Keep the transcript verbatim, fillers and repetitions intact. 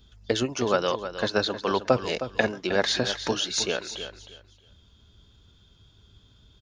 És un jugador que es desenvolupa bé en diverses posicions.